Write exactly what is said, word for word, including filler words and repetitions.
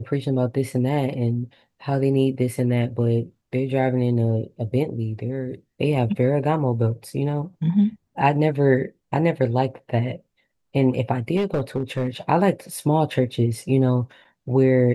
preaching about this and that and how they need this and that, but they're driving in a, a Bentley. They're they have Ferragamo belts, you know? Mm-hmm. I never I never liked that. And if I did go to a church, I liked small churches, you know, where